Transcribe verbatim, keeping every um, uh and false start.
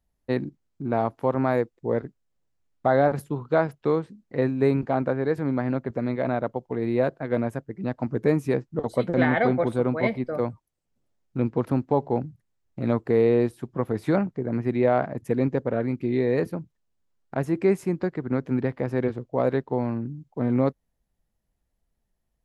el- la forma de poder pagar sus gastos. Él le encanta hacer eso. Me imagino que también ganará popularidad a ganar esas pequeñas competencias, lo cual Sí, también lo puede claro, por impulsar un supuesto. poquito, lo impulsa un poco en lo que es su profesión, que también sería excelente para alguien que vive de eso. Así que siento que primero tendrías que hacer eso, cuadre con, con el nuevo